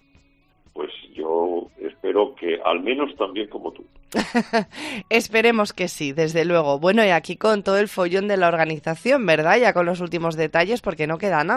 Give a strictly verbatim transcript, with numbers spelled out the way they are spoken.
pues yo espero que al menos tan bien como tú. Esperemos que sí, desde luego. Bueno, y aquí con todo el follón de la organización, ¿verdad? Ya con los últimos detalles, porque no queda nada.